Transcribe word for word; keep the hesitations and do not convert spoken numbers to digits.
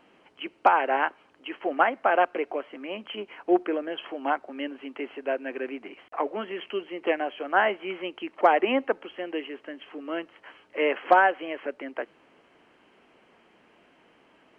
de parar, de fumar e parar precocemente, ou pelo menos fumar com menos intensidade na gravidez. Alguns estudos internacionais dizem que quarenta por cento das gestantes fumantes é, fazem essa tentativa.